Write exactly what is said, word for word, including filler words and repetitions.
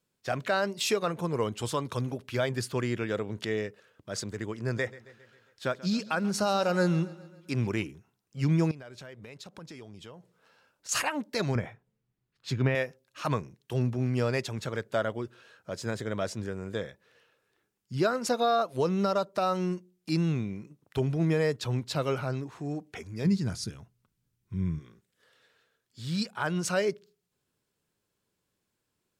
잠깐 쉬어가는 코너로 조선 건국 비하인드 스토리를 여러분께 말씀드리고 있는데, 자, 이 안사라는 인물이 육룡이 나르샤의 맨 첫 번째 용이죠. 사랑 때문에 지금의 함흥 동북면에 정착을 했다라고 지난 시간에 말씀드렸는데, 이 안사가 원나라 땅인 동북면에 정착을 한 후 백 년이 지났어요. 음. 이 안사의